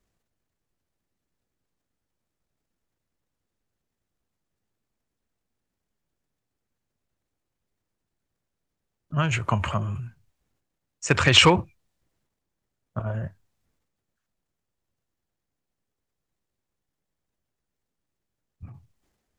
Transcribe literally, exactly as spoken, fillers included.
Ouais, je comprends. C'est très chaud? Ouais.